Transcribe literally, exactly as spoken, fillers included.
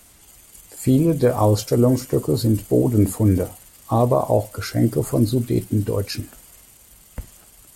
Viele der Ausstellungsstücke sind Bodenfunde, aber auch Geschenke von Sudetendeutschen.